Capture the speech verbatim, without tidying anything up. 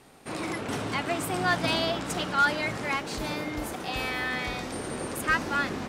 Every single day, take all your corrections and just have fun.